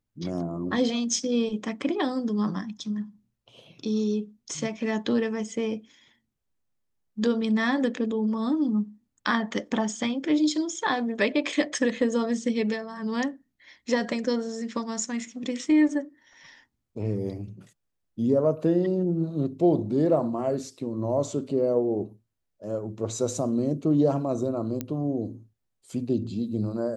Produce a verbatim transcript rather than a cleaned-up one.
Não. A gente está criando uma máquina. E se a criatura vai ser dominada pelo humano até para sempre, a gente não sabe. Vai que a criatura resolve se rebelar, não é? Já tem todas as informações que precisa. É. E ela tem um poder a mais que o nosso, que é o, é o processamento e armazenamento fidedigno, né?